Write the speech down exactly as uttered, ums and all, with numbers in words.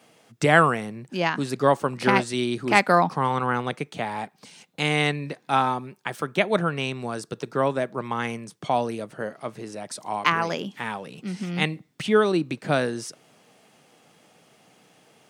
Darren, yeah. who's the girl from Jersey, cat, who's cat girl. crawling around like a cat. And um, I forget what her name was, but the girl that reminds Paulie of her of his ex, Aubrey. Allie. Allie. Mm-hmm. And purely because